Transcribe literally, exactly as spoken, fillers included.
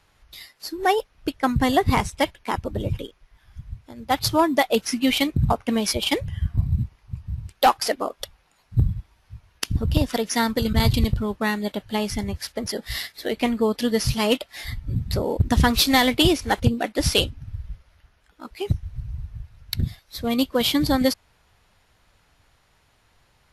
So my P I C compiler has that capability, and that's what the execution optimization talks about. Okay, for example, imagine a program that applies an expensive. So you can go through the slide. So the functionality is nothing but the same. Okay. So any questions on this?